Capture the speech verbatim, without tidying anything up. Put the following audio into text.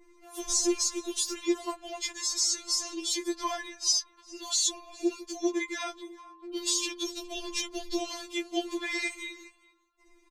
Vocês que construíram a ponte desses seis anos de vitórias, nosso muito obrigado. Instituto ponte ponto org ponto br